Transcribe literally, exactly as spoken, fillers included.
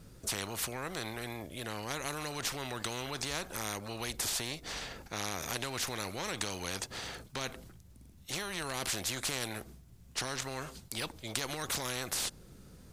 table for him, and, and you know, I, I don't know which one we're going with yet. Uh, we'll wait to see. Uh, I know which one I want to go with, but here are your options. You can charge more. Yep. You can get more clients.